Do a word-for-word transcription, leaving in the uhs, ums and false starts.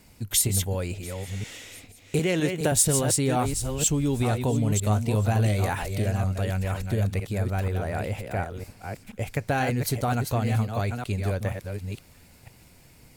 yksin voi edellyttää sellaisia sujuvia kommunikaatiovälejä työnantajan ja työntekijän välillä, ja ehkä, ehkä tämä ei nyt sitten ainakaan ihan kaikkiin työtehtäviin